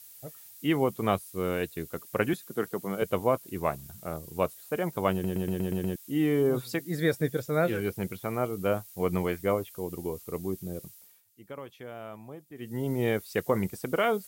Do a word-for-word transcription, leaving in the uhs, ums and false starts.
Так. И вот у нас э, эти как продюсеры, которых я упомянул, это Влад и Ваня. Э, Влад Слесаренко, Ваня и все известные персонажи. Известные персонажи, да. У одного есть галочка, у другого скоро будет, наверное. И, короче, мы перед ними все комики собираются,